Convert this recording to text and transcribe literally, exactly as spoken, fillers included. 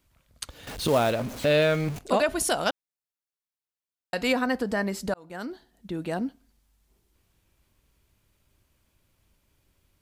Så är det. Ehm, och ja. regissören, det är, han heter Dennis Dugan. Dugan.